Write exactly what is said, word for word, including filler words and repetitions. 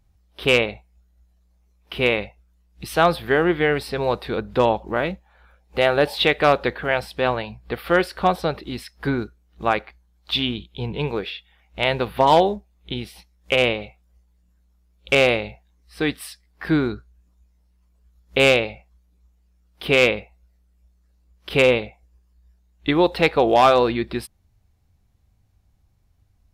ke, ke. It sounds very very similar to a dog, right? Then let's check out the Korean spelling. The first consonant is g, like G in English, and the vowel is e, e. So it's k, e, ke, ke. It will take a while you dis